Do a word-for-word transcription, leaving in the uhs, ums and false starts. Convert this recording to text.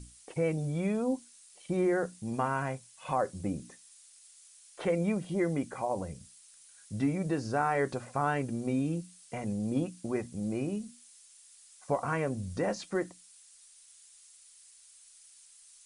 Can you hear my heartbeat? Can you hear me calling? Do you desire to find me and meet with me? For I am desperate